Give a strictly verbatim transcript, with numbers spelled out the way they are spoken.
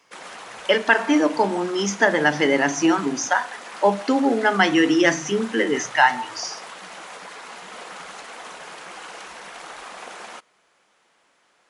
El Partido Comunista de la Federación Rusa obtuvo una mayoría simple de escaños.